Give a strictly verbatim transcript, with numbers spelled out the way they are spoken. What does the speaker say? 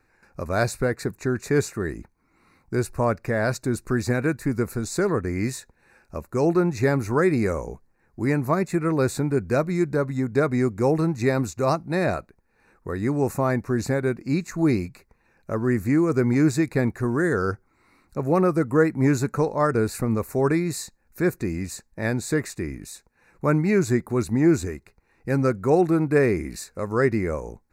of aspects of church history. This podcast is presented through the facilities of Golden Gems Radio. We invite you to listen to w w w dot golden gems dot net, where you will find presented each week a review of the music and career of one of the great musical artists from the forties, fifties, and sixties, when music was music in the golden days of radio.